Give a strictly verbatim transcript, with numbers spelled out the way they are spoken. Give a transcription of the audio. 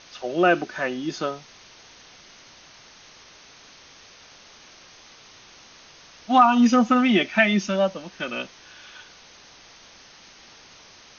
从来不看医生。哇，医生生病也看医生啊？怎么可能？